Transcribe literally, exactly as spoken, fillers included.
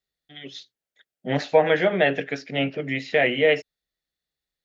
uns umas formas geométricas, que nem tu disse aí, aí